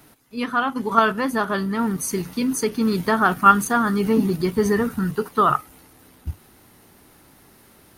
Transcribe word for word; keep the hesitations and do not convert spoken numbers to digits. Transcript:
Yeɣra deg uɣerbaz aɣelnaw n tselkimt, sakin yedda ɣer Fransa, anida iheyya tazrawt n Doktura.